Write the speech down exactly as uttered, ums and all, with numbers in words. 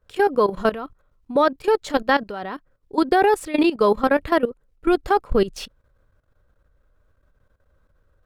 ମୁଖ୍ୟ ଗହ୍ୱର ମଧ୍ୟଚ୍ଛଦା ଦ୍ୱାରା ଉଦର ଶ୍ରେଣୀ ଗହ୍ୱର ଠାରୁ ପୃଥକ୍ ହୋଇଛି ।